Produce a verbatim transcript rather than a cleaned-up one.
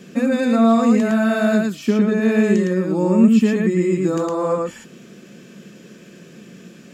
ولایت شده غنچه بیدار